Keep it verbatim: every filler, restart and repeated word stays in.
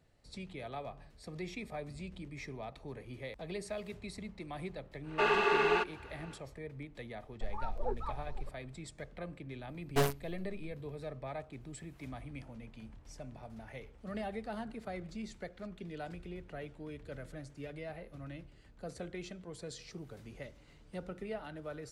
जी के अलावा स्वदेशी फाइव जी की भी शुरुआत हो रही है। अगले साल की तीसरी तिमाही तक टेक्नोलॉजी के लिए एक अहम सॉफ्टवेयर भी तैयार हो जाएगा। उन्होंने कहा कि फाइव जी स्पेक्ट्रम की नीलामी भी कैलेंडर ईयर दो हज़ार बारह की दूसरी तिमाही में होने की संभावना है। उन्होंने आगे कहा कि फाइव जी स्पेक्ट्रम की नीलामी के लिए ट्राई को एक रेफरेंस दिया गया है। उन्होंने कंसल्टेशन प्रोसेस शुरू कर दी है। यह प्रक्रिया आने वाले